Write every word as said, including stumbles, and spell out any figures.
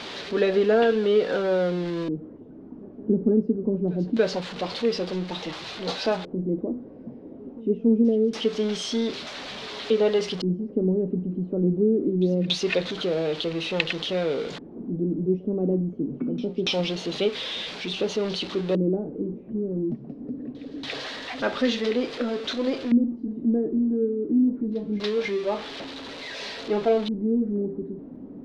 Vous l'avez là, mais euh... le problème c'est que quand je la remplis, bah, ça fout partout et ça tombe par terre. Donc ça, faut que je nettoie. J'ai changé la laisse qui était ici et la laisse qui était ici, parce qu'Amaury a fait pipi sur les deux et euh, je sais pas qui qui, a, qui avait fait un caca euh, de, de chien malade ici. Comme ça, c'est changé, c'est fait. Juste passer mon petit coup de balai là et puis euh... après je vais aller euh, tourner une, une, une, une ou plusieurs vidéos, je vais voir. Et en parlant de vidéo, je vous montre tout.